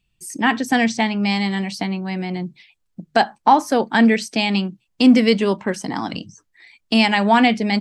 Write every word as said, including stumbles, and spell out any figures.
not just understanding men and understanding women, and but also understanding individual personalities. And I wanted to mention